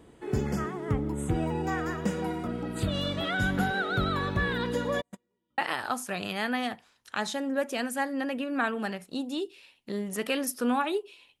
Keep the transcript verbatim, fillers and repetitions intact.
بقى اسرع، يعني انا عشان دلوقتي انا سهل ان انا اجيب المعلومه، انا في ايدي الذكاء الاصطناعي